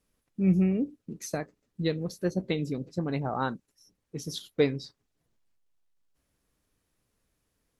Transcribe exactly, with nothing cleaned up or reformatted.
Ujú, exacto. Ya no está esa tensión que se manejaba antes, ese suspenso.